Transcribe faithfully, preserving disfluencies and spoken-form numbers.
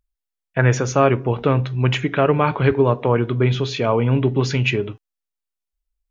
É necessário, portanto, modificar o marco regulatório do bem social em um duplo sentido.